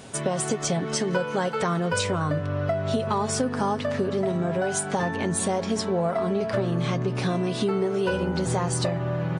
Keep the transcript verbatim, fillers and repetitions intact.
best attempt to look like Donald Trump. He also called Putin a murderous thug and said his war on Ukraine had become a humiliating disaster.